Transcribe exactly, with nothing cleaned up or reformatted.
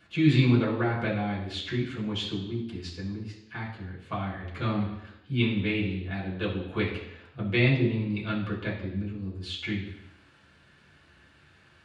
Choosing with a rapid eye the street from which the weakest and least accurate fire had come, he invaded at a double quick, abandoning the unprotected middle of the street.